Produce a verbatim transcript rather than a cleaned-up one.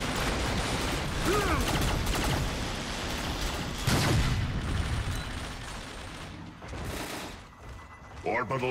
Orbital